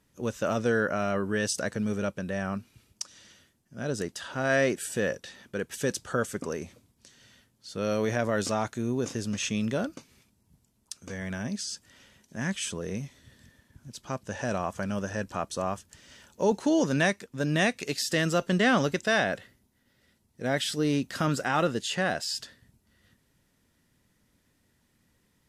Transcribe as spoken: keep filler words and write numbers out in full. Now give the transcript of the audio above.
with the other uh, wrist, I can move it up and down. And that is a tight fit, but it fits perfectly. So we have our Zaku with his machine gun. Very nice. And actually, let's pop the head off. I know the head pops off. Oh, cool! The neck, the neck extends up and down. Look at that. It actually comes out of the chest.